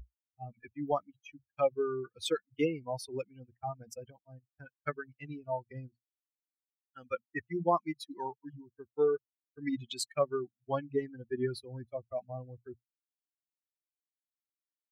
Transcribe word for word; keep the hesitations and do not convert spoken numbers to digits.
Um, if you want me to cover a certain game, also let me know in the comments. I don't mind covering any and all games. Um, but if you want me to, or, or you would prefer for me to just cover one game in a video, so only talk about Modern Warfare